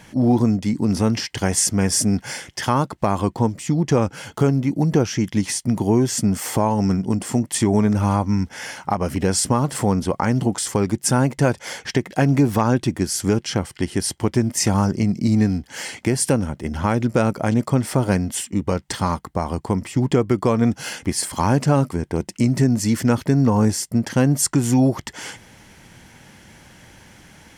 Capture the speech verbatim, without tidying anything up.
Uhren, die unseren Stress messen. Tragbare Computer können die unterschiedlichsten Größen, Formen und Funktionen haben. Aber wie das Smartphone so eindrucksvoll gezeigt hat, steckt ein gewaltiges wirtschaftliches Potenzial in ihnen. Gestern hat in Heidelberg eine Konferenz über tragbare Computer begonnen. Bis Freitag wird dort intensiv nach den neuesten Trends gesucht.